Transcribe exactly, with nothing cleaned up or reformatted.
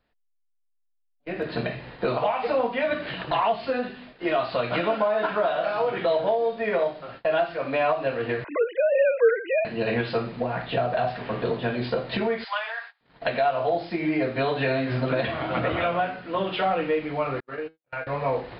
Give it to me. He goes, Watson, give it. I'll send, you know, so I give him my address, the whole deal, and I go, man, I'll never hear. You know, here's some whack job asking for Bill Jennings stuff. Two weeks later, I got a whole C D of Bill Jennings in the mail. You know what? Little Charlie made me one of the greatest. I don't know.